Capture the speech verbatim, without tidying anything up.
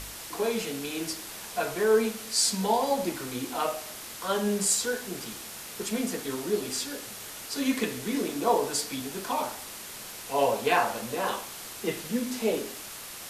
Equation means a very small degree of uncertainty, which means that you're really certain. So you could really know the speed of the car. Oh yeah, but now, if you take